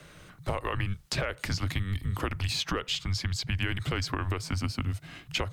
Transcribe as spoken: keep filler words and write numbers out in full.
I mean, tech is looking incredibly stretched and seems to be the only place where investors are sort of chucking